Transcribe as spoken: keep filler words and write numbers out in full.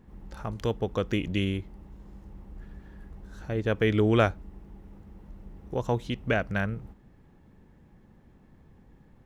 ทำตัวปกติดีใครจะไปรู้ล่ะว่าเขาคิดแบบนั้น